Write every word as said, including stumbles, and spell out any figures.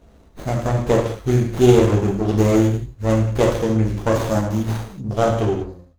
cinquante-quatre rue Pierre de Bourdeil, vingt-quatre mille trois cent dix Brantôme